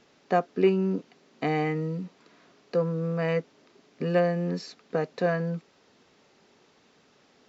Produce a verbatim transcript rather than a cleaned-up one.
Dublin and Dunman's Patton